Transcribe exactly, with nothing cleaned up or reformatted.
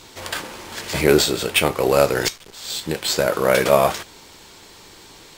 Here, this is a chunk of leather. It snips that right off.